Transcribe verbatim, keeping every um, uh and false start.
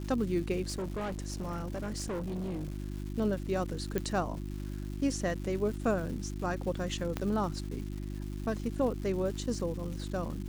W gave so bright a smile that I saw he knew. None of the others could tell. He said they were ferns, like what I showed them last week, but he thought they were chiselled on the stone.